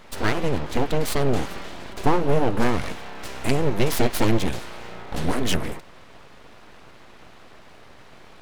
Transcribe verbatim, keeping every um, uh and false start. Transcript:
sliding and tilting sunroof, four-wheel drive, and V six engine. Luxury.